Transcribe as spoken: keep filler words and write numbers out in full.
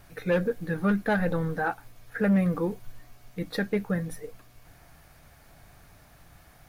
Les clubs de Volta Redonda, Flamengo et Chapecoense.